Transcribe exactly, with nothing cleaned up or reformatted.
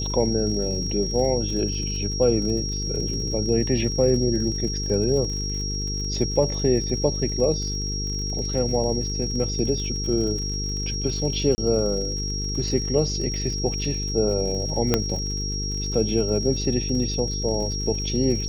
quand même euh, devant. J'ai j'ai- j'ai pas aimé. C'est- je- La vérité, j'ai pas aimé le look extérieur. C'est pas très, c'est pas très classe. Contrairement à la Merce- Mercedes, tu peux, tu peux sentir euh, que c'est classe et que c'est sportif euh, en même temps. C'est-à-dire, euh, même si les finitions sont sportives,